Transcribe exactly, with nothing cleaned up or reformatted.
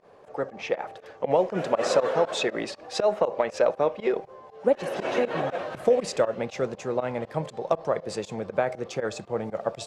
Grip and Shaft, and welcome to my self-help series, Self-Help Myself Help You. Register treatment. Before we start, make sure that you're lying in a comfortable upright position with the back of the chair supporting your upper